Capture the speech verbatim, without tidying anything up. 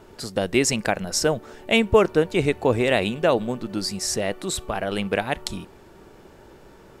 da desencarnação, é importante recorrer ainda ao mundo dos insetos para lembrar que